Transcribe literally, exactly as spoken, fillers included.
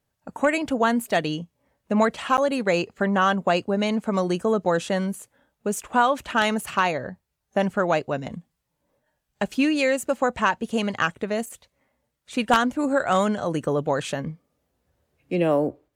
According to one study, the mortality rate for non-white women from illegal abortions was twelve times higher than for white women. A few years before Pat became an activist, she'd gone through her own illegal abortion. You know,